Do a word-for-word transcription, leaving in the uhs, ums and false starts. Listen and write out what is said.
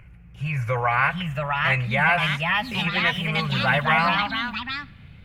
He's The Rock. He's The Rock. And yes, and yes even if he moves his eyebrow,